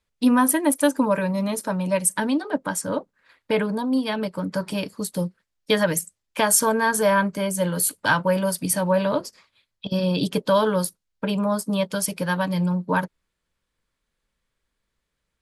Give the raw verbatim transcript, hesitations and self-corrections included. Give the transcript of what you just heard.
Y más en estas como reuniones familiares. A mí no me pasó, pero una amiga me contó que justo, ya sabes, casonas de antes de los abuelos, bisabuelos, eh, y que todos los primos, nietos se quedaban en un cuarto